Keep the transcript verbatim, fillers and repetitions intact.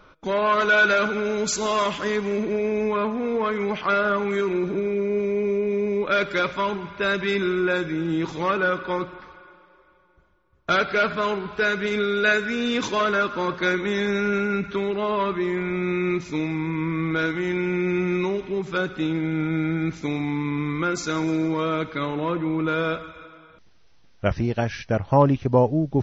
قال له صاحبه وهو يحاوره أكفرت بالذي خلقك أكفرت بالذي خلقك من تراب ثم من نطفة ثم سواك رجلا. رفیقش در حالی که با او